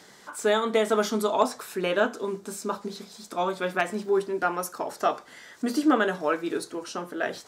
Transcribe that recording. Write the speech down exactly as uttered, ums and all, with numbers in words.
Und der ist aber schon so ausgeflattert und das macht mich richtig traurig, weil ich weiß nicht, wo ich den damals gekauft habe. Müsste ich mal meine Haul-Videos durchschauen vielleicht.